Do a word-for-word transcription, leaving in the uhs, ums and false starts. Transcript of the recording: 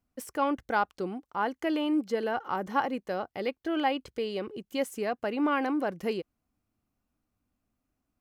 Discount प्राप्तुं alkaline जल आधारित एलेक्ट्रोलैट् पेयम् इत्यस्य परिमाणं वर्धय।